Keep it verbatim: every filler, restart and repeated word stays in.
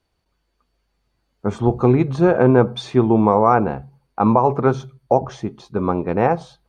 Es localitza en epsilomelana, amb altres òxids de manganès,